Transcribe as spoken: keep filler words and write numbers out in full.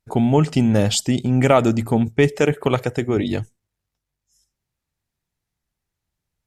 con molti innesti in grado di competere con la categoria.